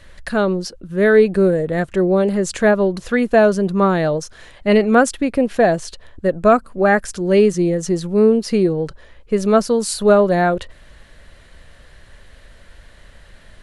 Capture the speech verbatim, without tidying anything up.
comes very good after one has traveled three thousand miles, and it must be confessed that Buck waxed lazy as his wounds healed, his muscles swelled out,